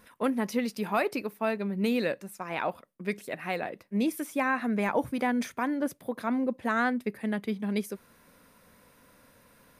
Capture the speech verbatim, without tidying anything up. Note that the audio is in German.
Und natürlich die heutige Folge mit Nele, das war ja auch wirklich ein Highlight. Nächstes Jahr haben wir ja auch wieder ein spannendes Programm geplant. Wir können natürlich noch nicht so